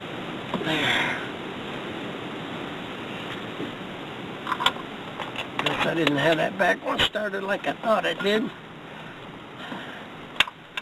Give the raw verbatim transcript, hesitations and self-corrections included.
There. Guess I didn't have that back one started like I thought it did.